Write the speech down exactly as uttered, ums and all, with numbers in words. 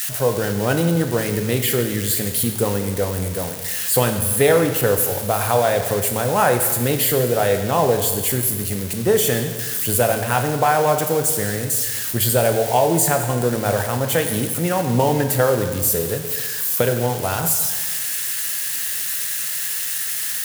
program running in your brain to make sure that you're just going to keep going and going and going. So I'm very careful about how I approach my life to make sure that I acknowledge the truth of the human condition, which is that I'm having a biological experience, which is that I will always have hunger no matter how much I eat. I mean, I'll momentarily be sated, but it won't last.